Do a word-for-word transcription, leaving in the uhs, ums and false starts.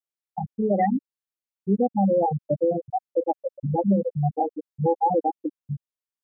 Hasieran, bide parean zegoen gazte batek engainu hori nahi izango da erakutsi.